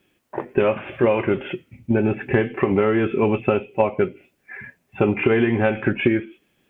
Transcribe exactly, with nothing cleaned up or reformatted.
There sprouted, then escaped from various oversized pockets, some trailing handkerchiefs,